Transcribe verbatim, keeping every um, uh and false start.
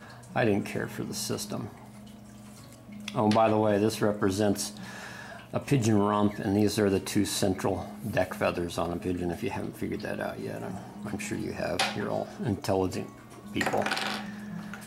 I didn't care for the system. Oh, by the way, this represents a pigeon rump, and these are the two central deck feathers on a pigeon, if you haven't figured that out yet. I'm, I'm sure you have. You're all intelligent people.